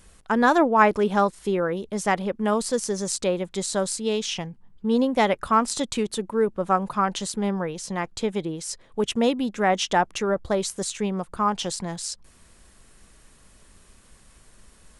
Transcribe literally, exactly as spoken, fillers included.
Another widely held theory is that hypnosis is a state of dissociation, meaning that it constitutes a group of unconscious memories and activities which may be dredged up to replace the stream of consciousness.